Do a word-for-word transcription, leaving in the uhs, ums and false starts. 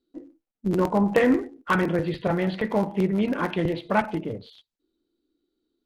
No comptem amb enregistraments que confirmin aquelles pràctiques.